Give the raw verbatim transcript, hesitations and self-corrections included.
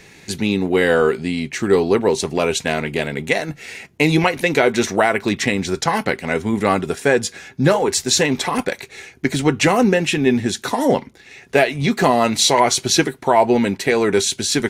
mean where the Trudeau Liberals have let us down again and again. And you might think I've just radically changed the topic and I've moved on to the feds. No, it's the same topic. Because what John mentioned in his column, that Yukon saw a specific problem and tailored a specific